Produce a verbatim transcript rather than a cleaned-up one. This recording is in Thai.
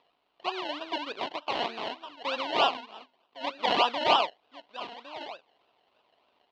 พรุ่งนี้มันเป็นหยุดราชการเนาะดูหรือยังหยุดยาวด้วยหยุดยาวด้วย